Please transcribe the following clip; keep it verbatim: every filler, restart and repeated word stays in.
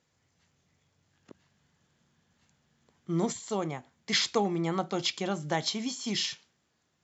ну соня ты что у меня на точке раздачи висишь